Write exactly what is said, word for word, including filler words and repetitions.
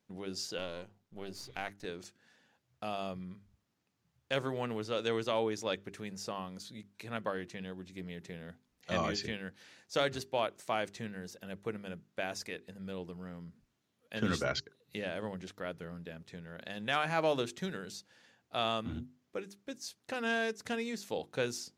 was uh, was active. Um, everyone was uh, there was always like between songs, can I borrow your tuner? Would you give me your tuner? Hand oh, me your tuner. So I just bought five tuners and I put them in a basket in the middle of the room. And tuner just, basket. Yeah, everyone just grabbed their own damn tuner, and now I have all those tuners. Um, mm-hmm. But it's it's kind of it's kind of useful because